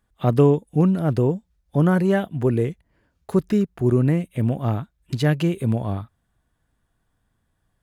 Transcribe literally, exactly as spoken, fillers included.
ᱟᱫᱚ ᱩᱱ ᱟᱫᱚ ᱚᱱᱟ ᱨᱮᱭᱟᱜ ᱵᱚᱞᱮ ᱠᱷᱚᱛᱤ ᱯᱩᱨᱚᱱᱮ ᱮᱢᱚᱜᱼᱟ ᱡᱟᱜᱮ ᱮᱢᱚᱜᱼᱟ ᱾